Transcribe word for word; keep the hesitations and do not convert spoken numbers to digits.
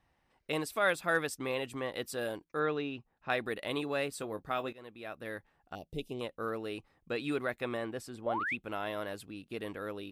And as far as harvest management, it's an early hybrid anyway, so we're probably going to be out there uh, picking it early. But you would recommend this is one to keep an eye on as we get into early